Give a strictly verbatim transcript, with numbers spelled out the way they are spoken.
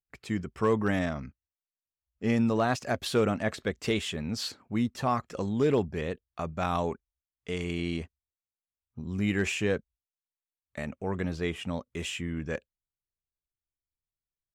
to the program. In the last episode on expectations, we talked a little bit about a leadership and organizational issue that